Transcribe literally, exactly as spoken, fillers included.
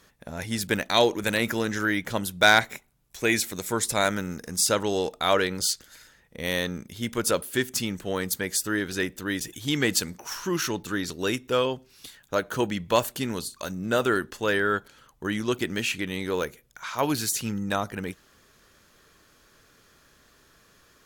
Uh, he's been out with an ankle injury, comes back, plays for the first time in, in several outings, and he puts up fifteen points, makes three of his eight threes. He made some crucial threes late, though. I thought Kobe Bufkin was another player where you look at Michigan and you go, like, how is this team not going to make